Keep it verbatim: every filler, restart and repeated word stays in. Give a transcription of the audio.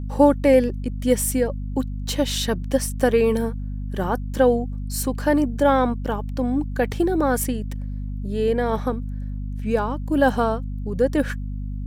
Hotel इत्यस्य उच्चशब्दस्तरेण रात्रौ सुखनिद्रां प्राप्तुं कठिनम् आसीत्, येन अहं व्याकुलः उदतिष्ठम्।